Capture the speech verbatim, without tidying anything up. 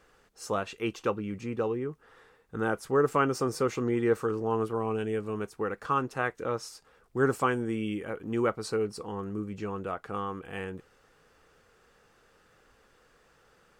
slash H W G W. And that's where to find us on social media for as long as we're on any of them. It's where to contact us, where to find the uh, new episodes on movie john dot com, and